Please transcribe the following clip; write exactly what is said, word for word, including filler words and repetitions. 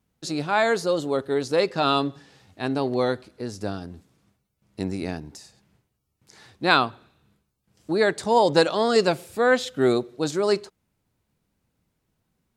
He hires those workers, they come, and the work is done in the end. Now, we are told that only the first group was really told